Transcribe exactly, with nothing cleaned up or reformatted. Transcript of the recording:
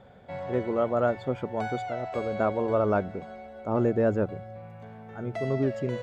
Regular ভাড়া ছশো পঞ্চাশ টাকা, তবে ডাবল ভাড়া লাগবে, তাহলে দেওয়া যাবে। আমি কোনো কিছু চিন্তা